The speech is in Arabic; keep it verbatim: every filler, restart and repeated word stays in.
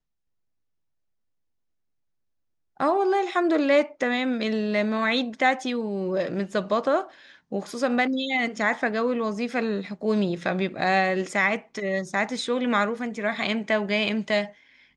اه والله الحمد لله تمام، المواعيد بتاعتي ومتظبطة. وخصوصا بقى ان هي انت عارفة جو الوظيفة الحكومي، فبيبقى الساعات ساعات الشغل معروفة، انت رايحة امتى وجاية امتى.